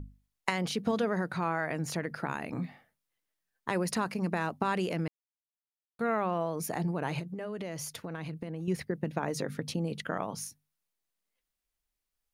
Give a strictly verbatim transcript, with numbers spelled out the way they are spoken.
And she pulled over her car and started crying. I was talking about body image, girls, and what I had noticed when I had been a youth group advisor for teenage girls.